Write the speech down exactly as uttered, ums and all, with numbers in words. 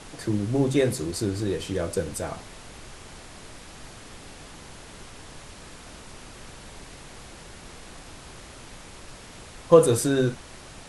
土木建筑是不是也需要证照？或者是